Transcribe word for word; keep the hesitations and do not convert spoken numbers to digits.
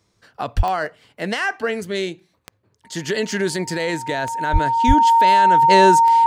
apart. And that brings me to introducing today's guest, and I'm a huge fan of his